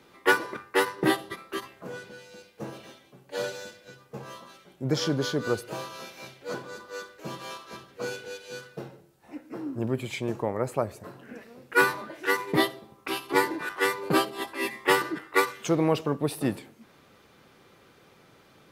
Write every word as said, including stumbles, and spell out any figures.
Дыши, дыши просто. Не будь учеником, расслабься. Что ты можешь пропустить?